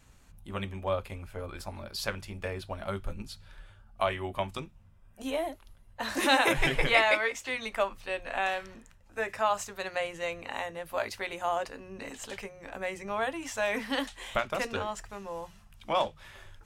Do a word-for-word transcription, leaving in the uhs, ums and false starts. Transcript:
You've only been working for it's on like seventeen days when it opens. Are you all confident? Yeah. Yeah, we're extremely confident. Um, the cast have been amazing and have worked really hard, and it's looking amazing already, so fantastic. Couldn't ask for more. Well,